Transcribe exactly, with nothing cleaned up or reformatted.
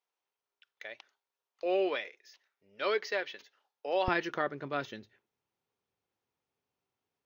Okay? Always. No exceptions. All hydrocarbon combustions